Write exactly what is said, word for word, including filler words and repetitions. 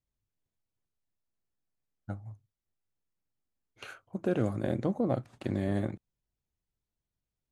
あホテルはね、どこだっけね。